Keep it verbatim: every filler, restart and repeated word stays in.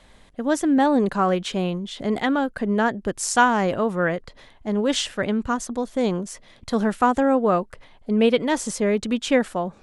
It was a melancholy change, and Emma could not but sigh over it, and wish for impossible things, till her father awoke, and made it necessary to be cheerful.